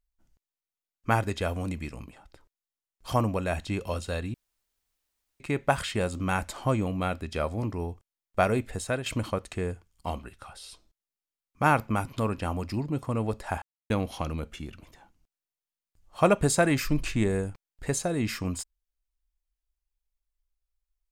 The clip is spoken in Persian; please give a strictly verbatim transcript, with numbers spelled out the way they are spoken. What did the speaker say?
مرد جوانی بیرون میاد. خانم با لهجه آذری که بخشی از متن‌های اون مرد جوان رو برای پسرش میخواد که آمریکاست. مرد متنا رو جمع جور میکنه و تحویل اون خانم پیر میده. حالا پسر ایشون کیه؟ پسر ایشون